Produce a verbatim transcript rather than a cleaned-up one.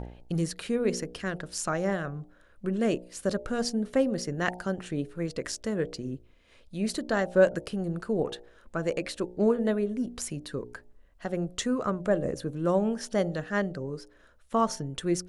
in his curious account of Siam, relates that a person famous in that country for his dexterity used to divert the king in court by the extraordinary leaps he took, having two umbrellas with long, slender handles fastened to his